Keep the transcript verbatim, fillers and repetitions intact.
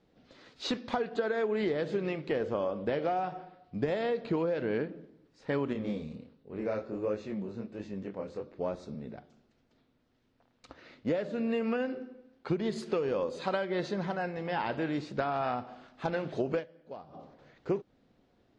십팔 절에 우리 예수님께서 내가 내 교회를 세우리니, 우리가 그것이 무슨 뜻인지 벌써 보았습니다. 예수님은 그리스도요 살아계신 하나님의 아들이시다 하는 고백과 그